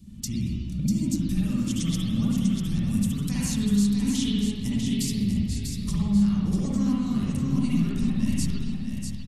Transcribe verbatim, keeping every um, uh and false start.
T. Millions of pet owners trust One Trust Pet Lines for fast service, fast shipping, and big savings. Call now or order online at the one eight hundred pet meds.